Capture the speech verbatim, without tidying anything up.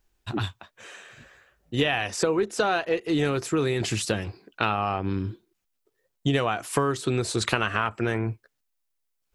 Yeah. So it's, uh, it, you know, it's really interesting. Um, you know, at first when this was kind of happening,